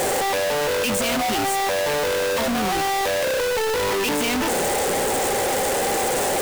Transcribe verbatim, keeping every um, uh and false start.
Exam piece. Only. Exam.